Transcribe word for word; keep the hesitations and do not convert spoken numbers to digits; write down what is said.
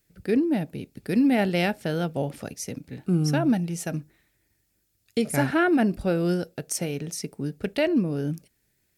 begynde med at bede, begynde med at lære fader hvor for eksempel. Mm. Så er man ligesom, så har man prøvet at tale til Gud på den måde.